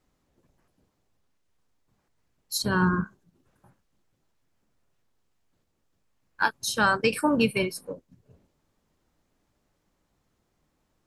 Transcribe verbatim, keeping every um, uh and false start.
अच्छा। अच्छा, देखूंगी फिर इसको।